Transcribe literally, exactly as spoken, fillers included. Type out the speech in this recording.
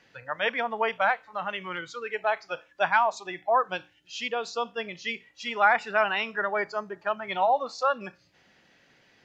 or maybe on the way back from the honeymoon, or as soon as they get back to the, the house or the apartment, she does something and she, she lashes out in anger in a way it's unbecoming, and all of a sudden,